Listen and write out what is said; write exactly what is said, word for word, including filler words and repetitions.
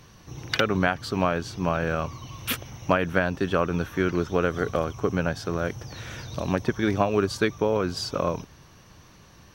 try to maximize my uh, my advantage out in the field with whatever uh, equipment I select. Um, I typically hunt with a stick bow. Is um,